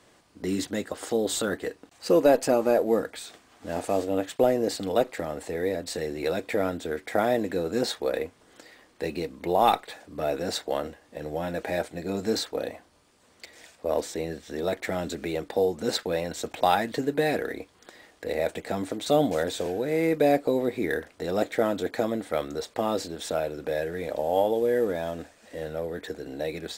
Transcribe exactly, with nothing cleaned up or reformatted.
These make a full circuit. So that's how that works. Now if I was going to explain this in electron theory, I'd say the electrons are trying to go this way. They get blocked by this one and wind up having to go this way. Well, seeing as the electrons are being pulled this way and supplied to the battery, they have to come from somewhere. So way back over here, the electrons are coming from this positive side of the battery all the way around and over to the negative